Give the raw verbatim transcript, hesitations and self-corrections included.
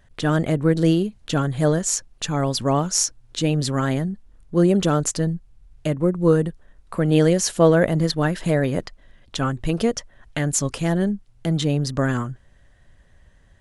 John Edward Lee, John Hillis, Charles Ross, James Ryan, William Johnston, Edward Wood, Cornelius Fuller and his wife Harriet, John Pinkett, Ansel Cannon, and James Brown.